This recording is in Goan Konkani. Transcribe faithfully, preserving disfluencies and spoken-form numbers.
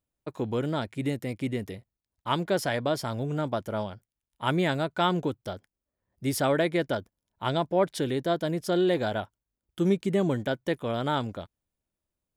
खबर ना कितें तें कितें तें. आमकां सायबा सांगूंक ना पात्रांवान. आमी हांगां काम कोत्तात. दिसावड्याक येतात, हांगां पोट चलयतात आनी चल्ले घारा. तुमी कितें म्हणटात तें कळना आमकां.